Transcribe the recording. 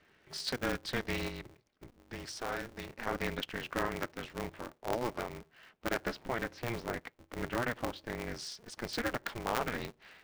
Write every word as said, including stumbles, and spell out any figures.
to the to the the size, the how the industry is growing, that there's room for all of them. But at this point, it seems like the majority of hosting is is considered a commodity,